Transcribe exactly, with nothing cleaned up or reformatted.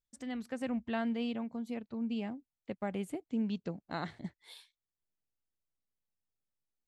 tenemos que hacer un plan de ir a un concierto un día, ¿te parece? Te invito. Ah,